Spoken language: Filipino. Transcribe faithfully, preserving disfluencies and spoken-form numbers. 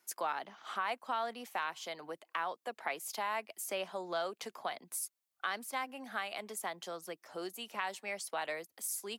Squad, high quality fashion without the price tag. Say hello to Quince. I'm snagging high-end essentials like cozy cashmere sweaters, sleek